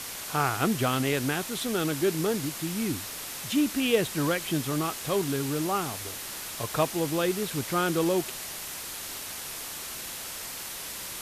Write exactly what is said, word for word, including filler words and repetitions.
Hi, I'm John Ed Matheson, and a good Monday to you. G P S directions are not totally reliable. A couple of ladies were trying to locate